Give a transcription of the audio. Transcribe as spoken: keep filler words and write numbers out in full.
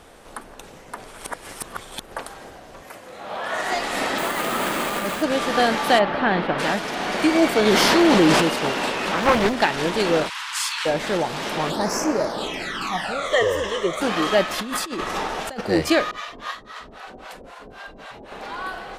特别是在在看小霞丢分失误的一些球，然后能感觉这个气啊是往往下泄的，啊，不是在自己给自己在提气，在鼓劲儿。